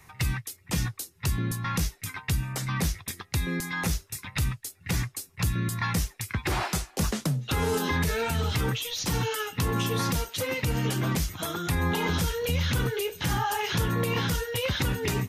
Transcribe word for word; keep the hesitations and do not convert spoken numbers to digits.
Won't you stop, won't you stop till you get enough, huh? Oh honey, honey pie, honey, honey, honey